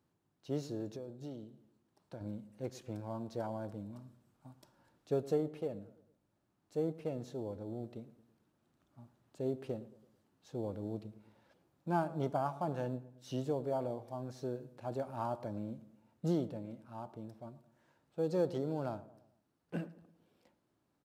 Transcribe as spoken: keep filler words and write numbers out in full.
其实就 z 等于 x 平方加 y 平方啊，就这一片，这一片是我的屋顶啊，这一片是我的屋顶。那你把它换成极坐标的方式，它就 r 等于 z 等于 r 平方。所以这个题目呢，